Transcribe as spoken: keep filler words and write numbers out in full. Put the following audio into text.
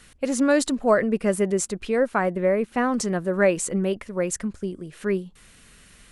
It is most important because it is to purify the very fountain of the race and make the race completely free.